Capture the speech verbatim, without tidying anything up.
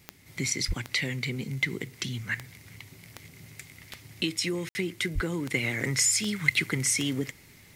This is what turned him into a demon. It's your fate to go there and see what you can see with